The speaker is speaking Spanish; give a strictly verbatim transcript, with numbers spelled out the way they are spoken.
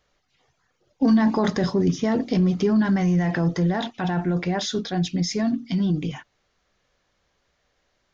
Una corte judicial emitió una medida cautelar para bloquear su transmisión en India.